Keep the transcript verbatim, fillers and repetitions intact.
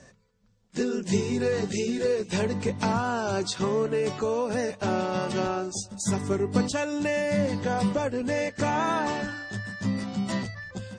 दिल धीरे धीरे धड़के आज होने को है आगाज, सफर पर चलने का बढ़ने का।